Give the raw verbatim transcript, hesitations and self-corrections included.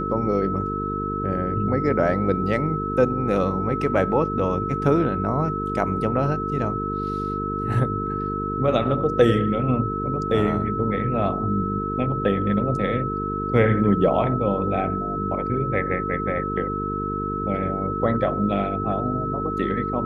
con người mà. À, mấy cái đoạn mình nhắn tin rồi mấy cái bài post đồ cái thứ là nó cầm trong đó hết chứ đâu. Với lại nó có tiền nữa không, nó có tiền À, thì tôi nghĩ là ừ, nó có tiền thì nó có thể thuê người giỏi rồi làm ờ, mọi thứ rẹt rẹt rẹt rẹt được. Rồi ờ, quan trọng là hả, nó có chịu hay không.